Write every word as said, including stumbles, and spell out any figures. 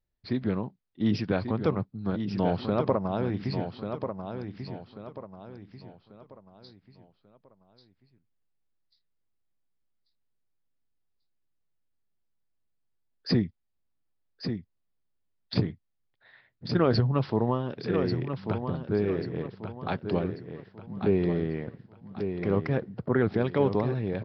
principio, ¿no? Y si te das cuenta, no, no, Y si te no das suena cuenta, para no, nada no, difícil. no suena para nada difícil. No suena para nada difícil. No suena para nada difícil. No suena para nada difícil. Sí, sí, sí. Sí, no, esa es una forma Sí, no, esa es eh, una forma, sí, no, esa es una bastante eh, bast- forma actual eh, actual de, de, creo que, porque al fin y al cabo creo todas que las ideas